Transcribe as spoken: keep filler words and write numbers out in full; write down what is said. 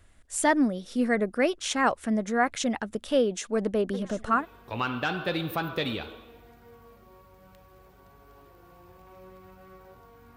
Suddenly, he heard a great shout from the direction of the cage where the baby hippopotamus. Comandante de Infantería.